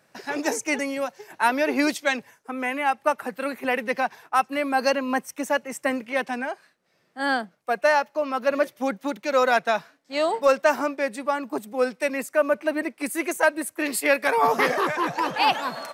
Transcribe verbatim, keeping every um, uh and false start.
I'm just kidding you. I'm your huge fan. हम मैंने आपका खतरों के खिलाड़ी देखा. आपने मगरमच्छ के साथ स्टंट किया था ना? हाँ. पता है आपको मगरमच्छ फूट-फूट के रो रहा था. क्यों? बोलता हम बेजुबान कुछ बोलते नहीं. इसका मतलब ये किसी के साथ भी स्क्रीन शेयर करवाओगे.